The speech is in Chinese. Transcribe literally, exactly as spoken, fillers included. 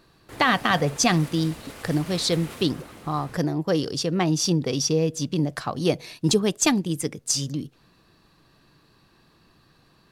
大大的降低可能会生病、哦、可能会有一些慢性的一些疾病的考验，你就会降低这个几率。